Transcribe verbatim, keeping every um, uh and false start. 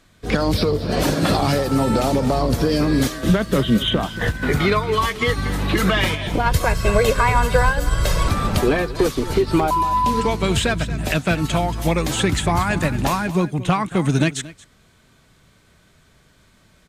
Council, I had no doubt about them. That doesn't suck. If you don't like it, too bad. Last question, were you high on drugs? Last question, kiss my... twelve oh seven F M Talk one oh six point five and live local talk over the next...